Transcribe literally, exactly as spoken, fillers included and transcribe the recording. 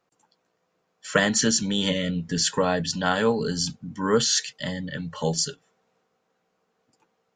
Francis Meehan describes Niall as brusque and impulsive.